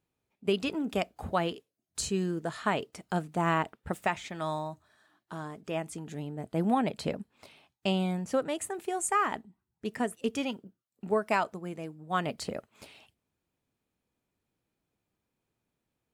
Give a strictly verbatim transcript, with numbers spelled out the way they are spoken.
they didn't get quite to the height of that professional uh, dancing dream that they wanted to. And so it makes them feel sad because it didn't work out the way they wanted to.